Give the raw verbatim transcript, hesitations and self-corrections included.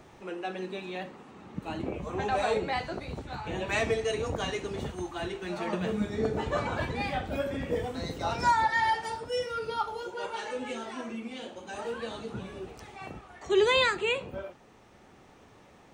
बंदा मिलके गया काली और वो भाई मैं तो बीच में आ गया मैं मिलकर गया हूं काली कमीशन वो काली पेंट शर्ट में खुल गई आंखें।